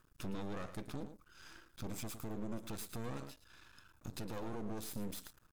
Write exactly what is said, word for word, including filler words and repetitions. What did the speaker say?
tú novú raketu, ktorú čo skoro budú testovať. A teda urobil s ním